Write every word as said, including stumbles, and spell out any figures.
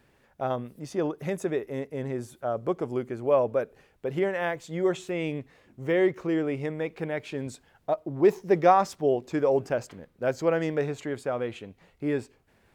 Um, you see hints of it in, in his uh, book of Luke as well. But, but here in Acts, you are seeing very clearly him make connections uh, with the gospel to the Old Testament. That's what I mean by history of salvation. He is